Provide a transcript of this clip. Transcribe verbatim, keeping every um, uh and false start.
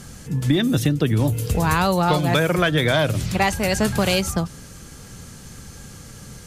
Bien me siento yo. Wow, wow. Con gracias. Verla llegar. Gracias, gracias por eso.